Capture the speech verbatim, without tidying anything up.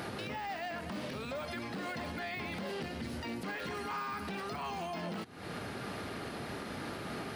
Yeah, looking pretty, baby, when you rock and roll.